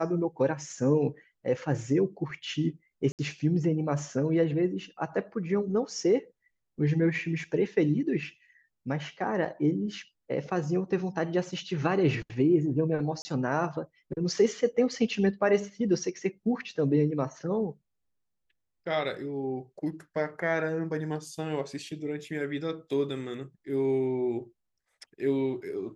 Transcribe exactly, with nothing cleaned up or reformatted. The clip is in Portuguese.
no meu coração, é, fazer eu curtir esses filmes de animação, e às vezes até podiam não ser os meus filmes preferidos, mas, cara, eles é, faziam eu ter vontade de assistir várias vezes, eu me emocionava. Eu não sei se você tem um sentimento parecido, eu sei que você curte também animação. Cara, eu curto pra caramba animação, eu assisti durante minha vida toda, mano. Eu, eu, eu